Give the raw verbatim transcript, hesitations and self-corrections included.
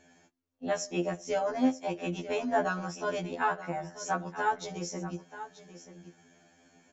La spiegazione è che dipenda da una storia di hacker, sabotaggi dei servizi.